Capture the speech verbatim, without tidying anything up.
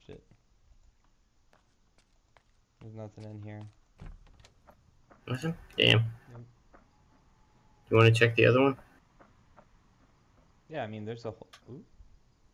Shit. There's nothing in here. Nothing? Damn. Yep. You want to check the other one? Yeah, I mean, there's a whole... Ooh.